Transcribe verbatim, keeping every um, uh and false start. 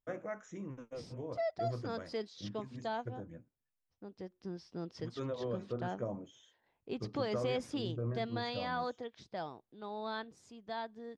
Bem, claro que sim, na boa. Eu Então, vou se não te também. sentes Entendo isso desconfortável, perfeitamente. se não te, se não te Mas sentes estou na boa, estou nas desconfortável. calmas. E Estou depois, total é e assim, absolutamente nas também há calmas. outra questão. Não há necessidade